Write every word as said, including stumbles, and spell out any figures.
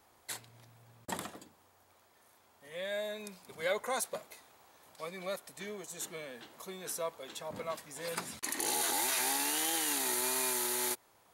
And we have a crossbuck. One thing left to do is just going to clean this up by chopping off these ends.